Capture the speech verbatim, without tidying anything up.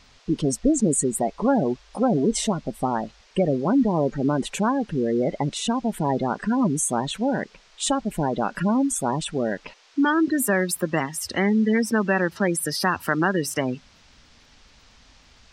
Because businesses that grow, grow with Shopify. Get a one dollar per month trial period at shopify.com slash work. Shopify.com slash work. Mom deserves the best, and there's no better place to shop for Mother's Day